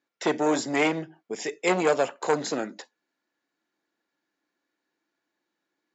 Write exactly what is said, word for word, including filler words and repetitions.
Thibault's name with any other consonant.